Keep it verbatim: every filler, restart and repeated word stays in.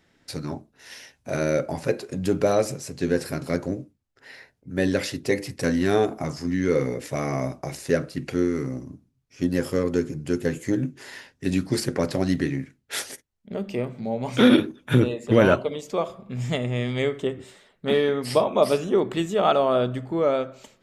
Sonnant. Euh, en fait, de base, ça devait être un dragon, mais l'architecte italien a voulu, euh, enfin, a fait un petit peu euh, une erreur de, de calcul, et du coup, c'est parti en libellule. Ok, bon, bon, c'est c'est marrant Voilà. comme histoire, mais, mais ok. Mais bon, bah vas-y, au plaisir. Alors, euh, du coup, euh,